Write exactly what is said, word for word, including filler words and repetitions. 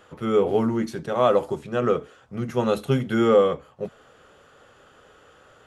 un peu euh, relou, et cetera. Alors qu'au final, euh, nous, tu vois, on a ce truc de... euh, on